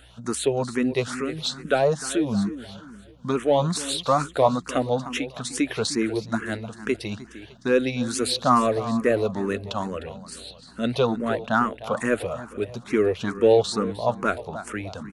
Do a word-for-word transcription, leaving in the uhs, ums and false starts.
The sword-wind difference dies soon, but once struck on the tunnelled cheek of secrecy with the hand of pity, there leaves a scar of indelible intolerance, until wiped out forever with the curative balsam of battled freedom.